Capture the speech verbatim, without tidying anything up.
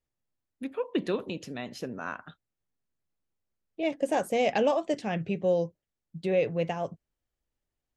We probably don't need to mention that. Yeah, because that's it. A lot of the time people do it without